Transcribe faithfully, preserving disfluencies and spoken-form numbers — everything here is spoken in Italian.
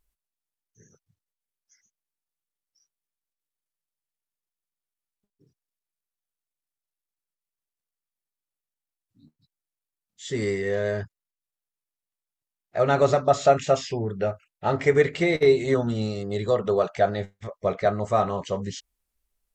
Sì, eh, è una cosa abbastanza assurda, anche perché io mi, mi ricordo qualche anne fa- qualche anno fa, no, ci ho vissuto